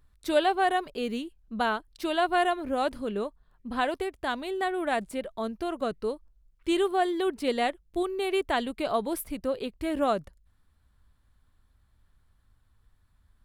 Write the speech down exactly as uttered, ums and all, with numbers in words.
চোলাভরম এরি বা চোলাভরম হ্রদ হল ভারতের তামিলনাড়ু রাজ্যের অন্তর্গত তিরুভাল্লুর জেলার পুন্নেরি তালুকে অবস্থিত একটি হ্রদ।